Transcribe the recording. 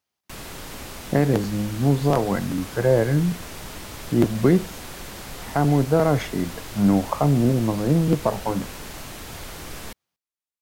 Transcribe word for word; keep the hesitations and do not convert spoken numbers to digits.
Argaz n uẓawan n yufraren yewwi-t Ḥamuda Racid n uxxam n yilemẓiyen n Iferḥunen.